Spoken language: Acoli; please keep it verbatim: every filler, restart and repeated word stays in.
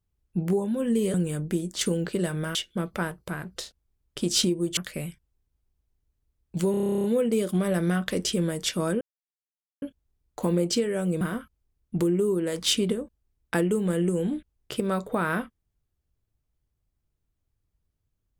Bwome olyongo abic cung ki lamak mapatpat kicibo cake. Bwome olik ma lamake tye macol, kome tye rangi ma bulu lacido, alum alum ki makwar.